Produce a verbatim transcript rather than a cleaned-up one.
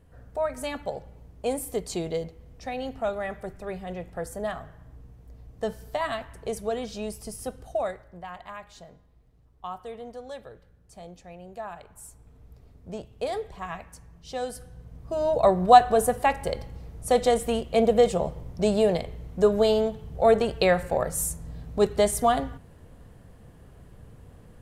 For example, instituted training program for three hundred personnel. The fact is what is used to support that action. Authored and delivered ten training guides. The impact shows who or what was affected, such as the individual, the unit, the wing, or the Air Force. With this one,